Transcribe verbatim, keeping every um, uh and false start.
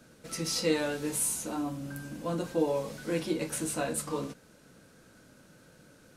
To share this um, wonderful Reiki exercise called